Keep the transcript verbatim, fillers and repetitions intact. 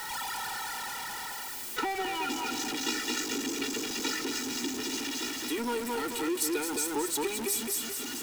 Do you like arcade-style sports games?